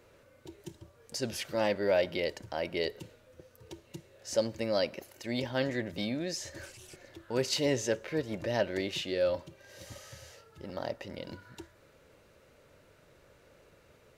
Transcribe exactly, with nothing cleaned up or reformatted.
subscriber I get, I get something like three hundred views, which is a pretty bad ratio, in my opinion.